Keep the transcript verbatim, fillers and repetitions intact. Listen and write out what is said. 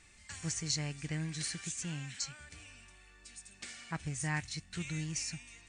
você já é grande o suficiente. Apesar de tudo isso,